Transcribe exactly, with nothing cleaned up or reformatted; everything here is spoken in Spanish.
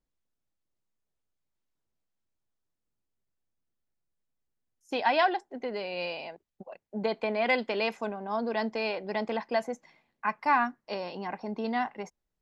Sí, ahí hablas de, de- de tener el teléfono, ¿no? Durante, durante las clases. Acá, eh, en Argentina,